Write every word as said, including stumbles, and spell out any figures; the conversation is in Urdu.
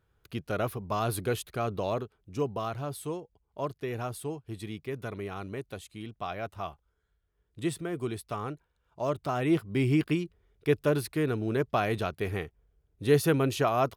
کی طرف بازگشت کا دور جو بارہ سو اور تیرہ سو ہجری کے درمیان میں تشکیل پایا تھا جس میں گلستان اور تاریخ بیہقی کے طرز کے نمونے پائے جاتے ہیں جیسے منشآت